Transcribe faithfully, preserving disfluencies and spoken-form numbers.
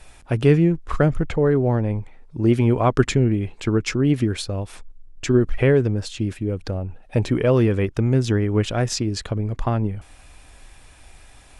I give you preparatory warning, leaving you opportunity to retrieve yourself, to repair the mischief you have done, and to alleviate the misery which I see is coming upon you.